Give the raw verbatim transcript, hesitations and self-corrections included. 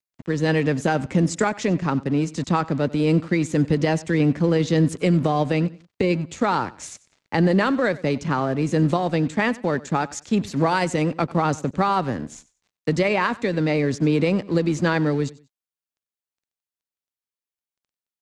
representatives of construction companies to talk about the increase in pedestrian collisions involving big trucks. And the number of fatalities involving transport trucks keeps rising across the province. The day after the mayor's meeting, Libby Znaimer was